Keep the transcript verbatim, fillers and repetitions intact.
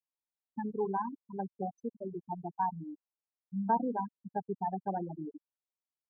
S'enrolà a l'exèrcit del ducat de Parma, on va arribar a capità de cavalleria.